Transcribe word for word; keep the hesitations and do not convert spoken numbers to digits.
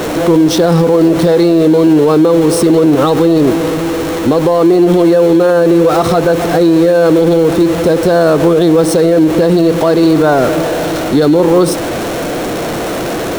كم شهر كريم وموسم عظيم، مضى منه يومان وأخذت أيامه في التتابع وسينتهي قريبا. يمر